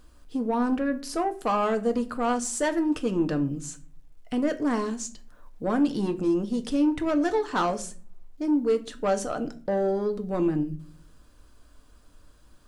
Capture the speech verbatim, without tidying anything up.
He wandered so far that he crossed seven kingdoms, and at last, one evening, he came to a little house in which was an old woman.